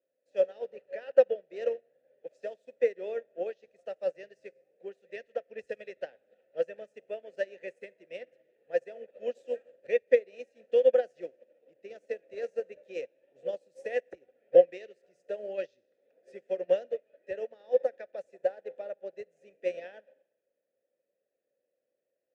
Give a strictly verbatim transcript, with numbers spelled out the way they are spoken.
profissional de cada bombeiro, oficial superior, hoje que está fazendo esse curso dentro da Polícia Militar. Nós emancipamos aí recentemente, mas é um curso referência em todo o Brasil. E tenho a certeza de que os nossos sete bombeiros que estão hoje se formando terão uma alta capacidade para poder desempenhar